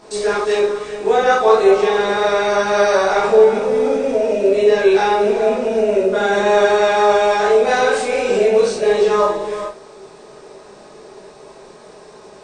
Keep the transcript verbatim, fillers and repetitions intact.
ولقد جاءهم من الأنباء ما فيه مزدجر